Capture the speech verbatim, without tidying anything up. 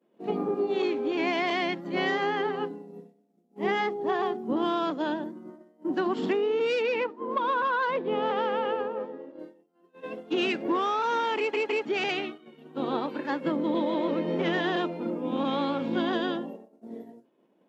Не ветер, это голос души моя, и горе день, что в разлуке прожил.